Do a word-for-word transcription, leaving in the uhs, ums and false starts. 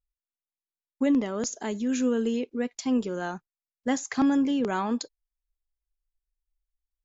Windows are usually rectangular, less commonly round.